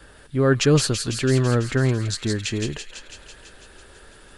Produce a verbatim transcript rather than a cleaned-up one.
You are Joseph, the dreamer of dreams, dear Jude.